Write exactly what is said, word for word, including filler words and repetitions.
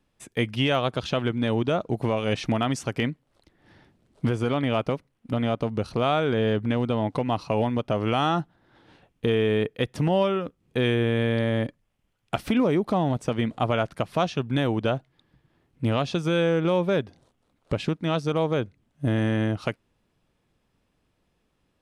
הגיע רק עכשיו לבני יהודה, הוא כבר שמונה משחקים, וזה לא נראה טוב, לא נראה טוב בכלל, בני יהודה במקום האחרון בטבלה, אתמול אפילו היו כמה מצבים, אבל ההתקפה של בני יהודה, נראה שזה לא עובד, פשוט נראה שזה לא עובד.